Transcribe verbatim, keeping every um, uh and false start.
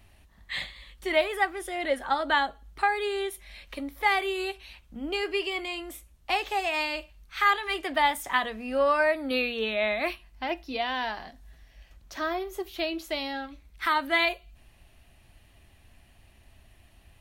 Today's episode is all about parties, confetti, new beginnings, aka how to make the best out of your new year. Heck yeah. Times have changed, Sam. Have they?